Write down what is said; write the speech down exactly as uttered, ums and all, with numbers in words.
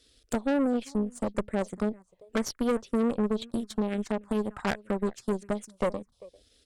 The whole nation, said the president, must be a team in which each man shall play the part for which he is best fitted.